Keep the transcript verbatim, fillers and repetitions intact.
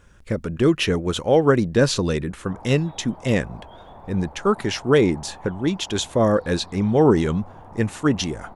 Cappadocia was already desolated from end to end, and the Turkish raids had reached as far as Amorium in Phrygia.